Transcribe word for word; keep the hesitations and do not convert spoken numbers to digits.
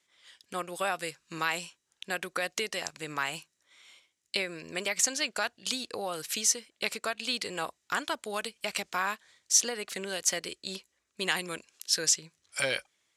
når du rører ved mig, når du gør det der ved mig. Øhm, men jeg kan sådan set godt lide ordet fisse. Jeg kan godt lide det, når andre bruger det. Jeg kan bare slet ikke finde ud af at tage det i min egen mund, så at sige. Øh,